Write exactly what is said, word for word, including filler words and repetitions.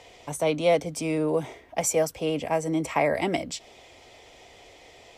Last idea to do a sales page as an entire image.